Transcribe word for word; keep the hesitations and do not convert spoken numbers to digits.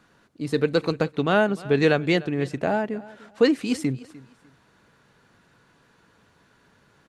Y se perdió el contacto humano, se perdió el ambiente universitario. Fue difícil.